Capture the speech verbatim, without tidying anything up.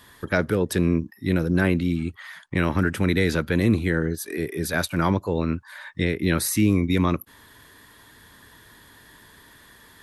I've built in, you know, the ninety, you know, one hundred twenty days I've been in here is, is astronomical. And, you know, seeing the amount of